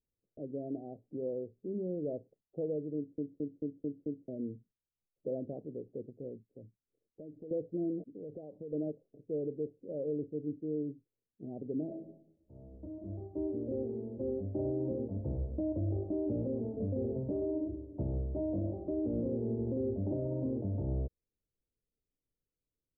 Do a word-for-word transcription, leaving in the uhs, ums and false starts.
Again, ask your seniors, ask co-residents, and stay on top of it, stay prepared. So, thanks for listening. Look out for the next episode of this uh, early switching series, and have a good night.